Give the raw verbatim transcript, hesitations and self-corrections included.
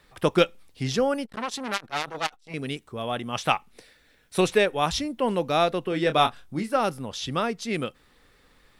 獲得、非常に楽しみなガードがチームに加わりました。そしてワシントンのガードといえばウィザーズの姉妹チーム